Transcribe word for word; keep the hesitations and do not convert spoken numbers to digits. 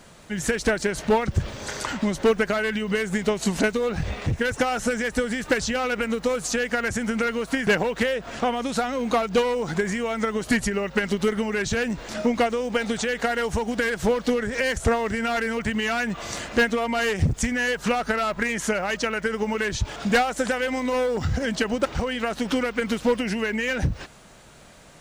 Lipsește acest sport, un sport pe care îl iubesc din tot sufletul. Cred că astăzi este o zi specială pentru toți cei care sunt îndrăgostiți de hockey. Am adus un cadou de ziua îndrăgostiților pentru Târgu Mureșeni, un cadou pentru cei care au făcut eforturi extraordinare în ultimii ani pentru a mai ține flacăra aprinsă aici la Târgu Mureș. De astăzi avem un nou început, o infrastructură pentru sportul juvenil.